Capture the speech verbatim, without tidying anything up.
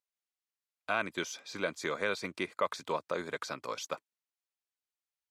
Äänitys Silenzio Helsinki kaksituhattayhdeksäntoista.